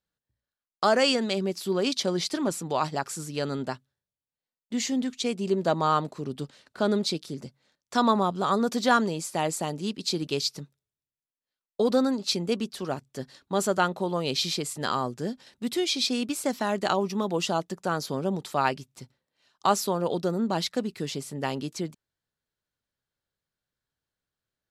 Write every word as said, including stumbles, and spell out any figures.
Arayın Mehmet Zula'yı, çalıştırmasın bu ahlaksızı yanında. Düşündükçe dilim damağım kurudu, kanım çekildi. Tamam abla, anlatacağım ne istersen deyip içeri geçtim. Odanın içinde bir tur attı. Masadan kolonya şişesini aldı. Bütün şişeyi bir seferde avucuma boşalttıktan sonra mutfağa gitti. Az sonra odanın başka bir köşesinden getirdi.